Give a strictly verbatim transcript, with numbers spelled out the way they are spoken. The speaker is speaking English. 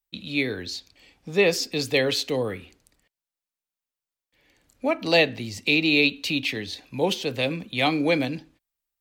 years. This is their story. What led these eighty-eight teachers, most of them young women,